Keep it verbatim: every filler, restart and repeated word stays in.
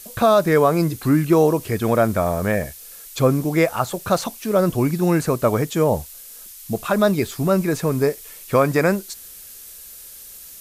아소카 대왕이 이제 불교로 개종을 한 다음에 전국에 아소카 석주라는 돌기둥을 세웠다고 했죠. 뭐 팔만 개, 수만 개를 세웠는데 현재는